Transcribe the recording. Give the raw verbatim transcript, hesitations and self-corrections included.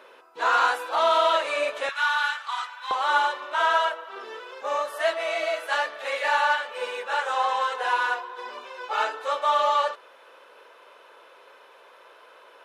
دست‌هایی که بر آن محمد بوسه میزد که یعنی برادر بر تو باد